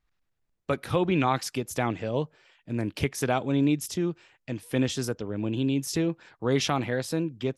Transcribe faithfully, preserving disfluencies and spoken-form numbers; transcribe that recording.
But Kobe Knox gets downhill and then kicks it out when he needs to and finishes at the rim when he needs to. Rayshawn Harrison gets